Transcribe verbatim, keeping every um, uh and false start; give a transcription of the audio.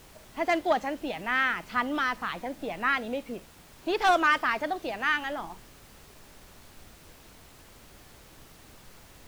ถ้าฉันกลัวฉันเสียหน้าฉันมาสายฉันเสียหน้านี้ไม่ผิดนี่เธอมาสายฉันต้องเสียหน้างั้นเหรอ